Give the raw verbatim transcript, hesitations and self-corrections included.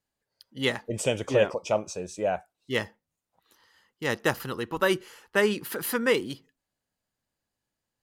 Yeah. In terms of clear-cut yeah. chances, yeah. Yeah. Yeah, definitely. But they, they for, for me,